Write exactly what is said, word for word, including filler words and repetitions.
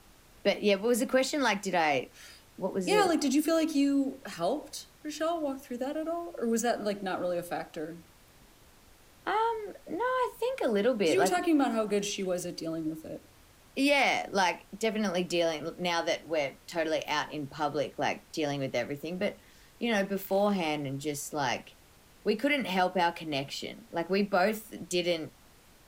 But, yeah, what was the question? Like, did I – what was yeah, it? Yeah, like, did you feel like you helped Rochelle walk through that at all? Or was that, like, not really a factor? Um, no, I think a little bit. You were like, talking about how good she was at dealing with it. Yeah, like, definitely dealing – now that we're totally out in public, like, dealing with everything. But, you know, beforehand and just, like, we couldn't help our connection. Like, we both didn't